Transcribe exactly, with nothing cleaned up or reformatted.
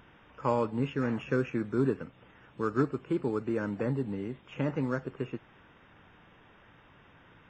called Nichiren Shoshu Buddhism, where a group of people would be on bended knees, chanting repetitious